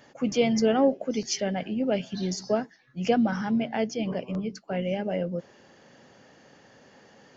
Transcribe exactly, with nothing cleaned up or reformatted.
kugenzura no gukurikirana iyubahirizwa ry'amahame agenga imyitwarire y'abayobozi